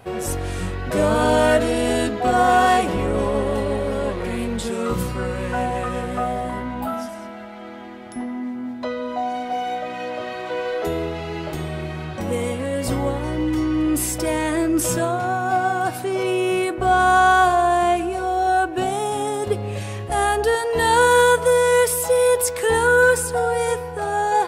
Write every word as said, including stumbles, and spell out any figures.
guarded by your angel friends. There's one stand softly by your bed, and another sits close with a